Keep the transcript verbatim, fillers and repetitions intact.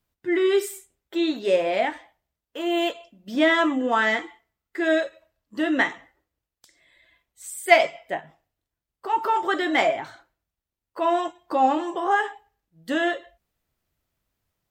plus qu'hier et bien moins que demain. sept. Concombre de mer. Concombre de